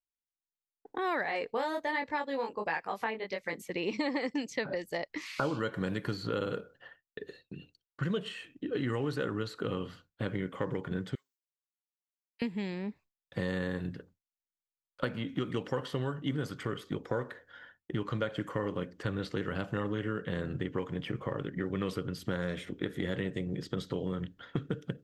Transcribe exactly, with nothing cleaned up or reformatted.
All right. Well, then I probably won't go back. I'll find a different city to I, visit. I would recommend it because uh, pretty much you're always at a risk of having your car broken into, Hmm. and like you, you'll, you'll park somewhere, even as a tourist, you'll park, you'll come back to your car like ten minutes later, half an hour later, and they've broken into your car. Your windows have been smashed. If you had anything, it's been stolen.